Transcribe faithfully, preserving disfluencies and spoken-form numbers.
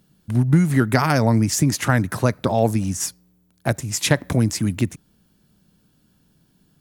move your guy along these things, trying to collect all these at these checkpoints. You would get the